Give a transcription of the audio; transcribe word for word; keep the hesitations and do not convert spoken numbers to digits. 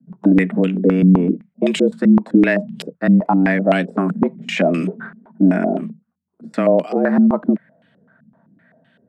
and it would be interesting to let A I write some fiction. Uh, so I have a